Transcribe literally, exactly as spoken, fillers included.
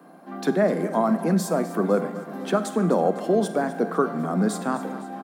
Today on Insight for Living, Chuck Swindoll pulls back the curtain on this topic.